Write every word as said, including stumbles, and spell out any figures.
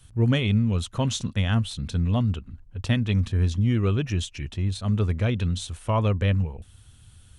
Romain was constantly absent in London, attending to his new religious duties under the guidance of Father Benwell.